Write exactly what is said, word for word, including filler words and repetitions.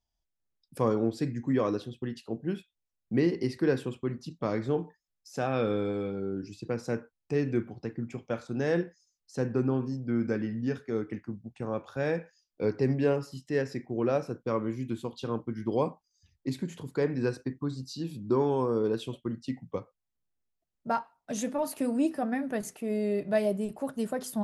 Enfin, on sait que du coup, il y aura de la science politique en plus, mais est-ce que la science politique, par exemple, ça, euh, je sais pas, ça t'aide pour ta culture personnelle, ça te donne envie de- d'aller lire que- quelques bouquins après, euh, t'aimes bien assister à ces cours-là, ça te permet juste de sortir un peu du droit. Est-ce que tu trouves quand même des aspects positifs dans euh, la science politique ou pas? Bah, je pense que oui quand même parce que bah il y a des cours des fois qui sont